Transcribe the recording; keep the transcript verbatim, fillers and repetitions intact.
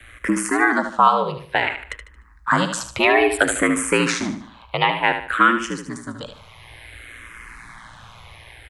Consider the following fact. I experience a sensation and I have consciousness of it.